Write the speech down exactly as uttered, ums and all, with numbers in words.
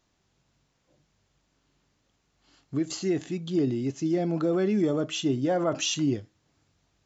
вы все офигели если я ему говорю я вообще я вообще